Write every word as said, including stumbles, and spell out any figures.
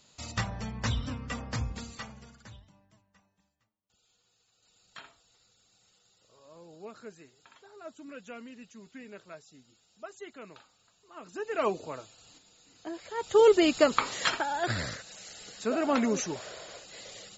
وخزي دا لا څومره جامې دي چې اوتوی نه خلاصېږي بس یې که نو ماغزه دې راوخوړه ښه ټول به یې کم څه در باندې وشو